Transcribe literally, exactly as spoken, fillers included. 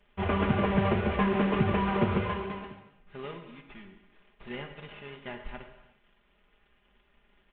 Hello YouTube. Today I'm going to show you guys how to